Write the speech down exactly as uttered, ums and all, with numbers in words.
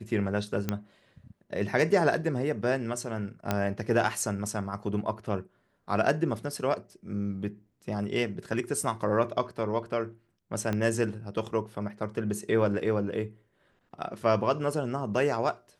كتير ملهاش لازمة. الحاجات دي على قد ما هي تبان مثلا آه انت كده احسن، مثلا معاك هدوم اكتر، على قد ما في نفس الوقت م، بت يعني ايه بتخليك تصنع قرارات اكتر واكتر. مثلا نازل هتخرج فمحتار تلبس ايه ولا ايه ولا ايه. آه، فبغض النظر انها تضيع وقت،